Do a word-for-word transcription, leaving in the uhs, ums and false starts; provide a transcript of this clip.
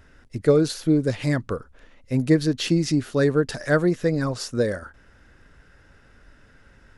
It goes through the hamper and gives a cheesy flavor to everything else there.